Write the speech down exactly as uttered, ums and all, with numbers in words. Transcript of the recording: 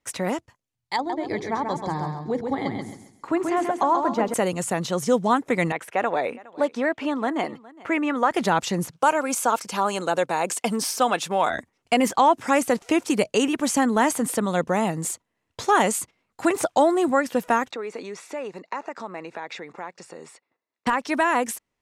trip? Elevate your travel style with Quince. Quince has all the jet-setting essentials you'll want for your next getaway, like European linen, premium luggage options, buttery soft Italian leather bags, and so much more. And is all priced at fifty to eighty percent less than similar brands. Plus, Quince only works with factories that use safe and ethical manufacturing practices. Pack your bags